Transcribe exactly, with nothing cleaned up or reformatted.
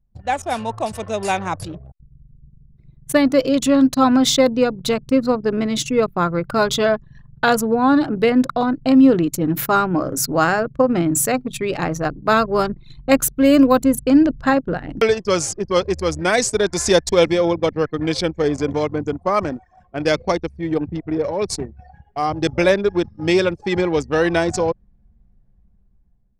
That's why I'm more comfortable and happy. Senator Adrian Thomas shared the objectives of the Ministry of Agriculture as one bent on emulating farmers, while Permanent Secretary Isaac Bhagwan explained what is in the pipeline. It was, it was, it was nice today to see a twelve-year-old got recognition for his involvement in farming, and there are quite a few young people here also. Um, the blend with male and female was very nice.